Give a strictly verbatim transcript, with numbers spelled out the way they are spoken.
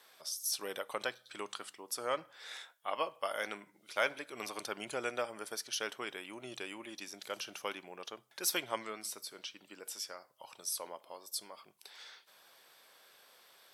Radar Contact, Pilot trifft Lotse hören. Aber bei einem kleinen Blick in unseren Terminkalender haben wir festgestellt, hui, der Juni, der Juli, die sind ganz schön voll, die Monate. Deswegen haben wir uns dazu entschieden, wie letztes Jahr auch eine Sommerpause zu machen.